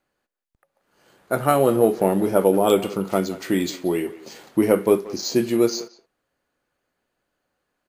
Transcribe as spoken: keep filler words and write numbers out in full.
At Highland Hill Farm, we have a lot of different kinds of trees for you. We have both deciduous